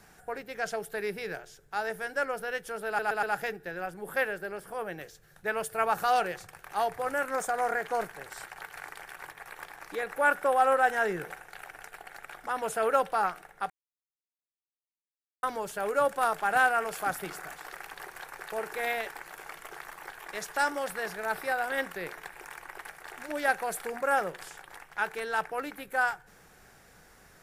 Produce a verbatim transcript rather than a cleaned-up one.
Políticas austericidas, a defender los derechos de la, de la gente, de las mujeres, de los jóvenes, de los trabajadores, a oponernos a los recortes. Y el cuarto valor añadido, vamos a Europa a, vamos a Europa a parar a los fascistas, porque estamos desgraciadamente muy acostumbrados a que en la política